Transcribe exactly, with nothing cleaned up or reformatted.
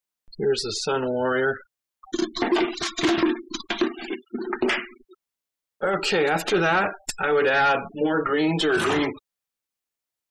Here's the Sun Warrior. Okay, after that, I would add more greens or green